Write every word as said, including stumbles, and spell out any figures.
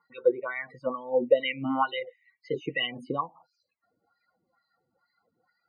praticamente sono bene e male, se ci pensi, no?